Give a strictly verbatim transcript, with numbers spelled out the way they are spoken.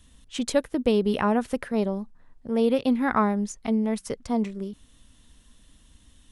She took the baby out of the cradle, laid it in her arms, and nursed it tenderly.